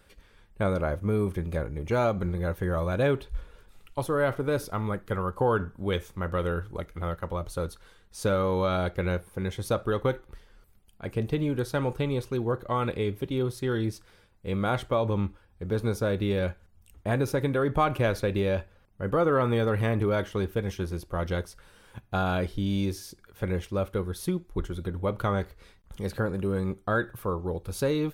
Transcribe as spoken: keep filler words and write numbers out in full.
now that I've moved and got a new job and got to figure all that out. Also, right after this, I'm like going to record with my brother like another couple episodes. So, uh, gonna finish this up real quick. I continue to simultaneously work on a video series, a mashup album, a business idea, and a secondary podcast idea. My brother, on the other hand, who actually finishes his projects, uh, he's finished Leftover Soup, which was a good webcomic. He's currently doing art for Roll to Save,